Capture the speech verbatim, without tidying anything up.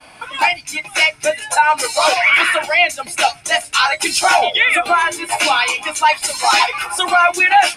Ready, get back, cause it's time to roll. Just some random stuff that's out of control. Surprises flying, cause life's a ride. So ride with us.